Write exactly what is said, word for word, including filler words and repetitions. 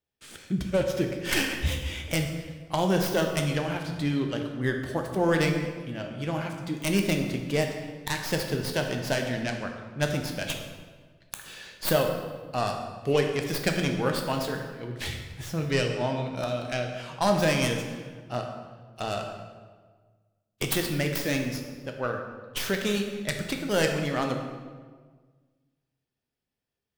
Fantastic. And all this stuff, and you don't have to do like weird port forwarding, you know, you don't have to do anything to get access to the stuff inside your network. Nothing special. So, uh, boy, if this company were a sponsor, it would be, this would be a long, uh, ad. All I'm saying is, uh, uh, it just makes things that were tricky, and particularly like when you're on the